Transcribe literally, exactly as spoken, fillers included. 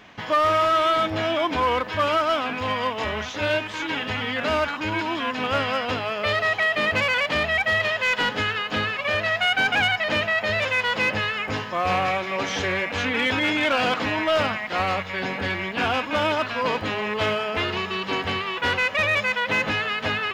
Πάνω μωρ πάνω σε ψηλή ραχούλα, πάνω σε ψηλή ραχούλα κάθεται μια βλαχοπούλα.